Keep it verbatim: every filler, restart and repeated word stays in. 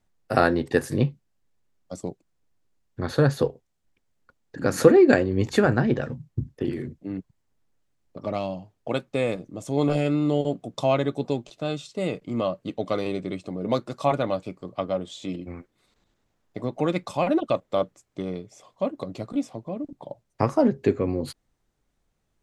あ、日鉄に。あ、そう。まあ、そりゃそう。だから、それ以外に道はないだろうっていう。うん。だから、これって、まあ、その辺のこう買われることを期待して、今、いお金入れてる人もいる。まあ、買われたらまあ結構上がるし、うんでこれこれで買われなかったっつって、下がるか逆に下がるか下がるっていうかもう、